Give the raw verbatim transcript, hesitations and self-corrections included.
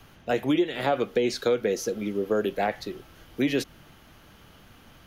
Like, we didn't have a base code base that we reverted back to. We just